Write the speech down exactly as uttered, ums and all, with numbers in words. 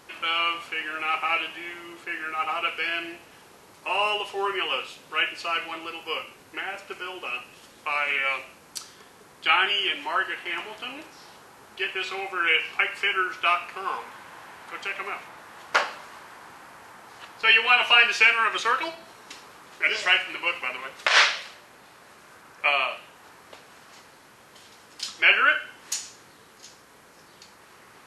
Of figuring out how to do, figuring out how to bend, all the formulas right inside one little book. Math to Build On by uh, Johnny and Margaret Hamilton. Get this over at pipefitters dot com. Go check them out. So you want to find the center of a circle? That is right from the book, by the way. Uh, measure it.